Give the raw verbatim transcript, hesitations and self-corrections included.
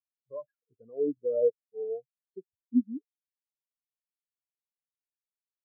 Brush is an old word for stick. Mm-hmm.